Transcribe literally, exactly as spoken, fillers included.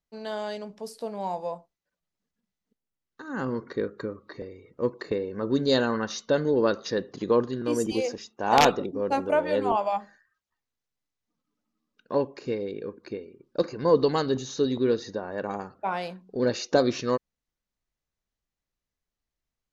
in, in un posto nuovo. Ah, ok, ok, ok, ok, ma quindi era una città nuova, cioè ti ricordi il Sì, nome di questa sì, è città? Ti una ricordi città proprio dove... nuova. Ok, ok, ok, ma domanda giusto di curiosità, era Vai. una città vicino